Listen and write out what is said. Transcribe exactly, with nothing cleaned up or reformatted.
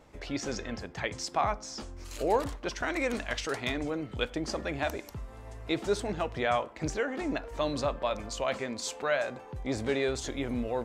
pieces into tight spots, or just trying to get an extra hand when lifting something heavy. If this one helped you out, consider hitting that thumbs up button so I can spread these videos to even more